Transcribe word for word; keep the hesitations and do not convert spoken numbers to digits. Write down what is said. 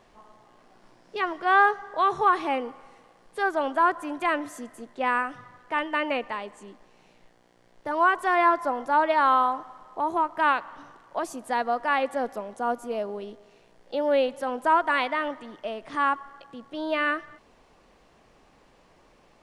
也毋过，我发现做创走真正毋是一件简单的代志。当我做了创走了后，我发觉我实在无介意做创走即个位，因为创走才会当伫下骹、伫边仔。